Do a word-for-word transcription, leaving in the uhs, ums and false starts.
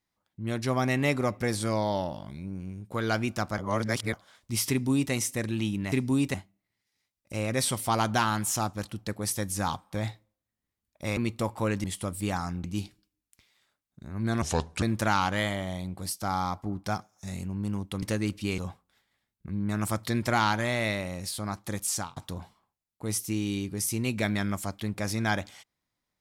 Il mio giovane negro ha preso in quella vita per guarda che distribuita in sterline, distribuite, e adesso fa la danza per tutte queste zappe e mi tocco le mi sto avviando. Non mi hanno fatto entrare in questa puta e in un minuto metà dei piedi. Non mi hanno fatto entrare e sono attrezzato. Questi, questi nigga mi hanno fatto incasinare.